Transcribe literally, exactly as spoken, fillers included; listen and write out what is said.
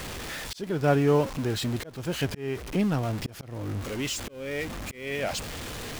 secretario del sindicato C G T en Navantia Ferrol. Previsto é que as